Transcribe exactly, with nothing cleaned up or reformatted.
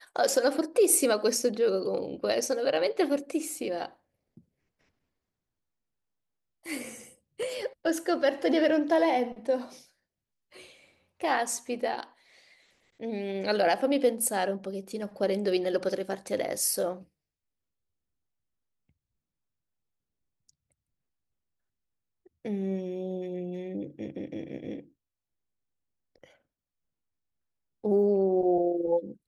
Oh, sono fortissima a questo gioco comunque, sono veramente fortissima. Ho scoperto di avere un talento. Caspita. Mm, allora, fammi pensare un pochettino a quale indovinello potrei farti adesso. Mm, mm, mm, mm. Uh,